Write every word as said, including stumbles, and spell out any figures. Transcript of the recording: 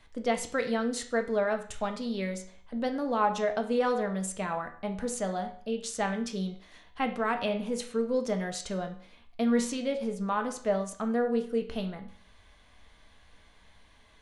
The desperate young scribbler of twenty years had been the lodger of the elder Miss Gower, and Priscilla, aged seventeen, had brought in his frugal dinners to him, and receipted his modest bills on their weekly payment.